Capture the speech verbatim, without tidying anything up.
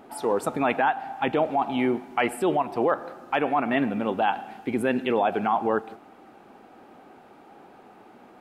or something like that, I don't want you, I still want it to work. I don't want a man in the middle of that, because then it'll either not work